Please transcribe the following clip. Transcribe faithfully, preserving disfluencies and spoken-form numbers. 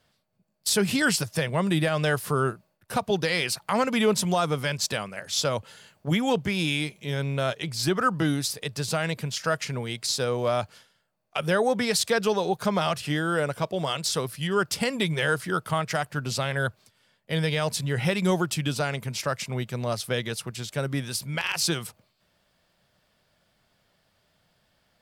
So here's the thing. I'm going to be down there for a couple days. I'm going to be doing some live events down there. So we will be in uh, exhibitor booth at Design and Construction Week. So uh, there will be a schedule that will come out here in a couple months. So if you're attending there, if you're a contractor, designer, anything else, and you're heading over to Design and Construction Week in Las Vegas, which is going to be this massive